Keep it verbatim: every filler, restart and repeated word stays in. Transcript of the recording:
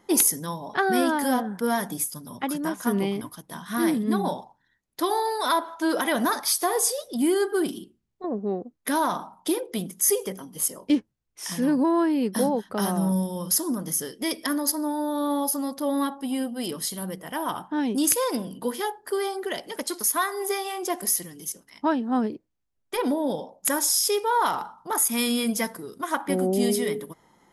リスのメイクアッあプアーティストのあ、ありま方、す韓国のね。方、うはい、んうん。のトーンアップ、あれはな、下地 ユーブイ ほうほう。が原品でついてたんですよ。え、すあの、ごいあ、豪あ華。のーそうなんです。で、あの、その、そのトーンアップ ユーブイ を調べたら、はい。にせんごひゃくえんぐらい、なんかちょっとさんぜんえん弱するんですよね。はいはい。でも、雑誌は、まあせんえん弱、まあおはっぴゃくきゅうじゅうえんとか